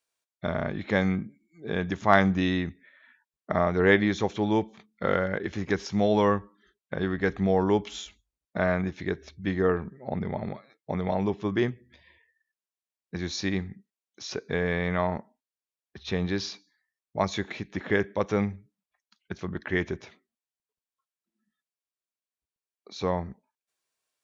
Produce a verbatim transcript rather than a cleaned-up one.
Uh, you can uh, define the uh, the radius of the loop. Uh, if it gets smaller, uh, you will get more loops, and if you get bigger, only one only one loop will be. As you see, uh, you know, it changes. Once you hit the create button, it will be created. So